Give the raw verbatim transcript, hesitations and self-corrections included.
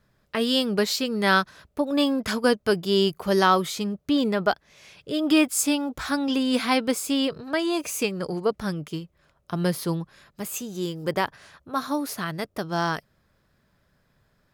ꯑꯌꯦꯡꯕꯁꯤꯡꯅ ꯄꯨꯛꯅꯤꯡ ꯊꯧꯒꯠꯄꯒꯤ ꯈꯣꯜꯂꯥꯎꯁꯤꯡ ꯄꯤꯅꯕ ꯏꯪꯒꯤꯠꯁꯤꯡ ꯐꯪꯂꯤ ꯍꯥꯏꯕꯁꯤ ꯃꯌꯦꯛ ꯁꯦꯡꯅ ꯎꯕ ꯐꯪꯈꯤ, ꯑꯃꯁꯨꯡ ꯃꯁꯤ ꯌꯦꯡꯕꯗ ꯃꯍꯧꯁꯥ ꯅꯠꯇꯕ